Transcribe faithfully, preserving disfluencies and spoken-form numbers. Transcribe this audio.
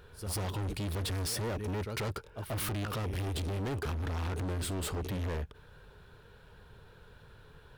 زخم کی وجہ سے اپنے ٹرک افریقہ بھیجنے میں گھبراہٹ محسوس ہوتی ہے۔